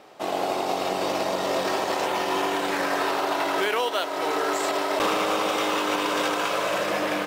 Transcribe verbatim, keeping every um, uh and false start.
Good hold up, motors.